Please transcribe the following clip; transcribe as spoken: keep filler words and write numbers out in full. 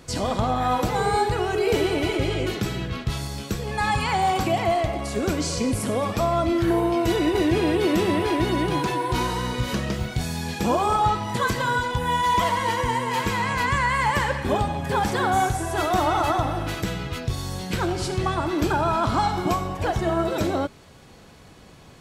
저하늘이 나에게 주신 선물 복 터졌네 복 터졌어 당신 만나 복 터졌어